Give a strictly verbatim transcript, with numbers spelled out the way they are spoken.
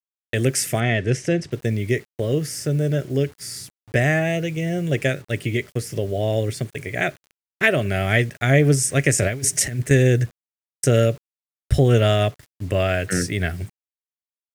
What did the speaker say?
it looks fine at distance, but then you get close and then it looks bad again. Like I, like you get close to the wall or something. Like I, I don't know. I I was like I said, I was tempted to pull it up, but mm. you know,